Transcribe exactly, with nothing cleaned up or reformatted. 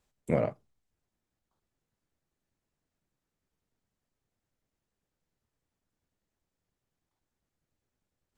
Voilà.